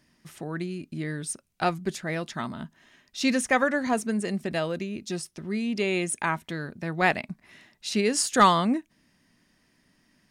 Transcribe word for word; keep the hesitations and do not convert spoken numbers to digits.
forty years of betrayal trauma. She discovered her husband's infidelity just three days after their wedding. She is strong.